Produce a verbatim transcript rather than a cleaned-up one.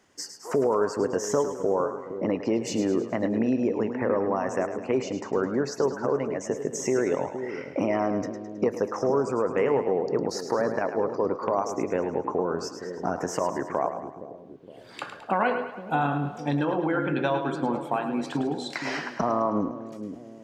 fours with a silk four, and it gives you an immediately parallelized application to where you're still coding as if it's serial. And if the cores are available, it will spread that workload across the available cores uh, to solve your problem. All right. Um, and Noah, where can developers go and find these tools? Um,